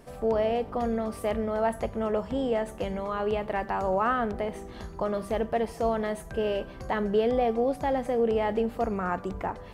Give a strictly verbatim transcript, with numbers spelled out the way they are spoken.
fue conocer nuevas tecnologías que no había tratado antes, conocer personas que también les gusta la seguridad informática